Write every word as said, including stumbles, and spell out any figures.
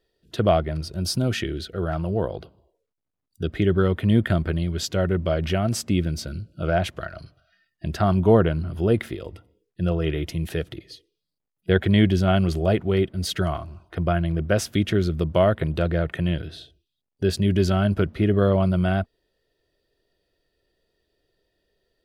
toboggans, and snowshoes around the world. The Peterborough Canoe Company was started by John Stevenson of Ashburnham and Tom Gordon of Lakefield in the late eighteen fifties. Their canoe design was lightweight and strong, combining the best features of the bark and dugout canoes. This new design put Peterborough on the map